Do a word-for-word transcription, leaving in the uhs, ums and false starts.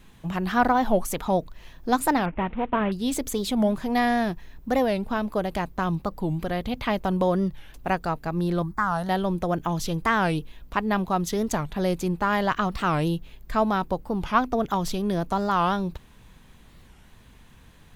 สองพันห้าร้อยหกสิบหกลักษณะอากาศทั่วไปยี่สิบสี่ชั่วโมงข้างหน้าบริเวณความกดอากาศต่ำปกคลุมประเทศไทยตอนบนประกอบกับมีลมใต้และลมตะวันออกเฉียงใต้พัดนำความชื้นจากทะเลจีนใต้และอ่าวไทยเข้ามาปกคลุมภาคตะวันออกเฉียงเหนือตอนล่าง